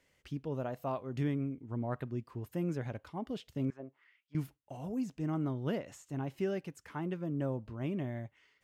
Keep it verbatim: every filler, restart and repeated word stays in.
people that I thought were doing remarkably cool things or had accomplished things. And you've always been on the list. And I feel like it's kind of a no-brainer